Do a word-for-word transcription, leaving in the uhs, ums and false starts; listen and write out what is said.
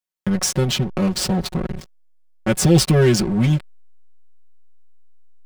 an extension of Soul Stories. At Soul Stories, we